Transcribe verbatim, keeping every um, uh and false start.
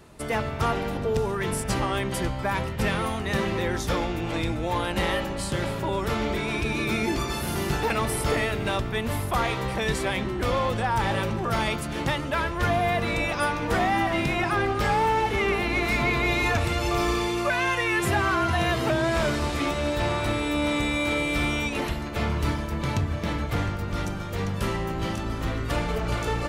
Step up or it's time to back down, and there's only one answer for me. And I'll stand up and fight, cause I know that I'm right. And I'm ready, I'm ready, I'm ready. Ready as I'll ever